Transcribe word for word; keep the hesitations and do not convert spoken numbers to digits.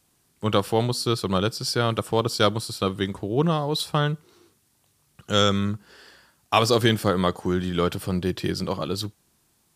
Und davor musstest du, oder letztes Jahr und davor das Jahr musstest du wegen Corona ausfallen. Ähm, aber es ist auf jeden Fall immer cool. Die Leute von D T sind auch alle super